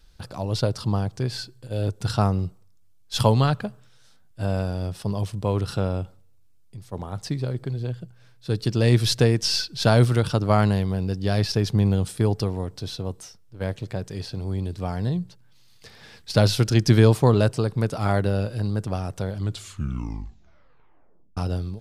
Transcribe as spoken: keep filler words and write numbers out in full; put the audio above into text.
eigenlijk alles uit gemaakt is, uh, te gaan schoonmaken uh, van overbodige informatie, zou je kunnen zeggen. Zodat je het leven steeds zuiverder gaat waarnemen en dat jij steeds minder een filter wordt tussen wat de werkelijkheid is en hoe je het waarneemt. Dus daar is een soort ritueel voor, letterlijk met aarde en met water en met vuur. Adem.